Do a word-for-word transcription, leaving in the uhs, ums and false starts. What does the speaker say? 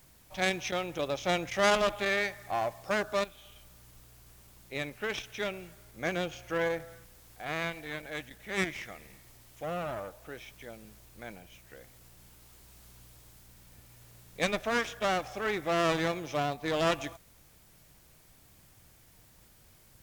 attention to the centrality of purpose in Christian ministry and in education for Christian ministry. In the first of three volumes on theological